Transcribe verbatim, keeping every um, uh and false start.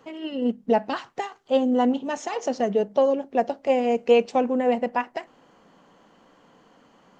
el- la pasta en la misma salsa. O sea, yo todos los platos que, que he hecho alguna vez de pasta